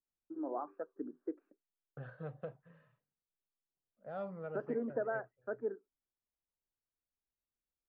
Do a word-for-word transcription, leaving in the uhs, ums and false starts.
ما بعرفش اكتب السكشن. يا عم انا فاكر انت سكشن ايه؟ بقى، فاكر